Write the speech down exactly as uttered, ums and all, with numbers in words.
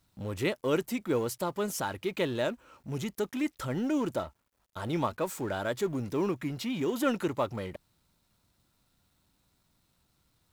म्हजें अर्थीक वेवस्थापन सारकें केल्ल्यान म्हजी तकली थंड उरता आनी म्हाका फुडाराच्या गुंतवणुकींची येवजण करपाक मेळटा.